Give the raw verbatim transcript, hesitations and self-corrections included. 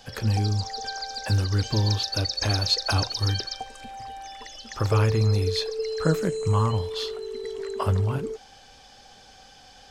the canoe, and the ripples that pass outward, providing these perfect models on what